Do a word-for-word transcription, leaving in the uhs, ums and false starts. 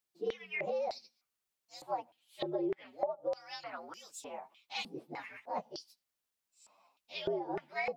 shaving your head. It's like somebody who can walk going around in a wheelchair. It's not right. Anyway, I'm glad